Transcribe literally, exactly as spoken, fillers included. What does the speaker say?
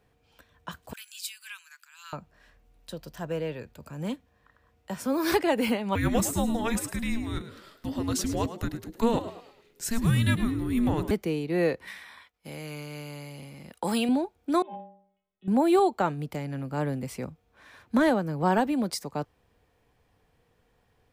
あ、これにじゅうグラムだからちょっと食べれるとかね。その中で、まあ、山下さんのアイスクリームの話もあったりとか、セブンイレブンの今出ている、えー、お芋の芋羊羹みたいなのがあるんですよ。前はね、わらび餅とか